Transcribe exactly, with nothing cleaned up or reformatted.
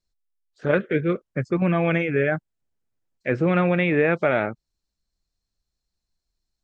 ¿Sabes? Eso, eso es una buena idea. Eso es una buena idea para,